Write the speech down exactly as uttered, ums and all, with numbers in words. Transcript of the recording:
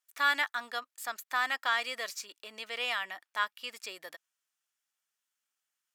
സംസ്ഥാന അംഗം, സംസ്ഥാന കാര്യദർശി എന്നിവരെയാണ് താക്കീത് ചെയ്തത്.